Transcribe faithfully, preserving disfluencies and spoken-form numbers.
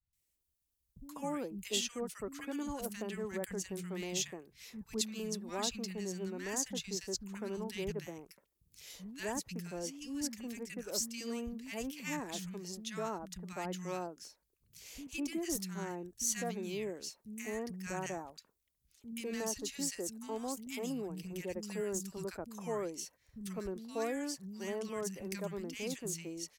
CORI is short for Criminal Offender Records Information, which means Washington is in the Massachusetts Criminal Data Bank. That's because he was convicted of stealing petty cash from his job to buy drugs. He did his time seven years and got out. In Massachusetts, almost anyone can get a clearance to look up CORIs, from employers, landlords, and government agencies